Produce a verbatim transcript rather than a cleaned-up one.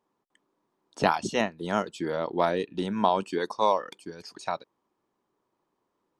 甲线鳞耳蕨为鳞毛蕨科耳蕨属下的一个种。